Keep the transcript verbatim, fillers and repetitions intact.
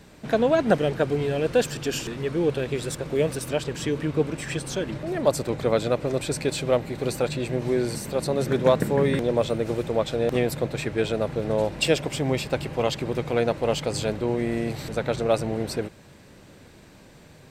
No ładna bramka Bonino, ale też przecież nie było to jakieś zaskakujące, strasznie przyjął piłkę, obrócił się, strzelił. Nie ma co tu ukrywać, że na pewno wszystkie trzy bramki, które straciliśmy, były stracone zbyt łatwo i nie ma żadnego wytłumaczenia. Nie wiem skąd to się bierze, na pewno ciężko przyjmuje się takie porażki, bo to kolejna porażka z rzędu i za każdym razem mówimy sobie